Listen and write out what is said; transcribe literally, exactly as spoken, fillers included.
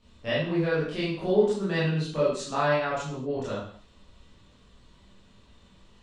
Then we heard the king call to the men in his boats lying out in the water.